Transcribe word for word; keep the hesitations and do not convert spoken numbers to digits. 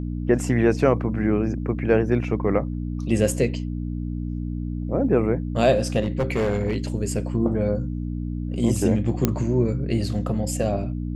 Quelle civilisation a popularisé, popularisé le chocolat? Les Aztèques. Ouais, bien joué. Ouais, parce qu'à l'époque, euh, ils trouvaient ça cool. euh, et ils Ok. aimaient beaucoup le goût. euh, et ils ont commencé à,